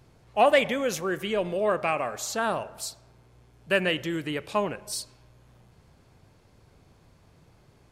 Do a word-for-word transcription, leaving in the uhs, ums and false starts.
all they do is reveal more about ourselves than they do the opponents.